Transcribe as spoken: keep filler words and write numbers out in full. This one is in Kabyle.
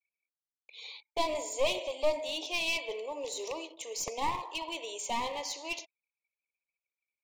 Tanezzayt llan-d yikayaden n umezruy n tussna i wid yesɛan aswir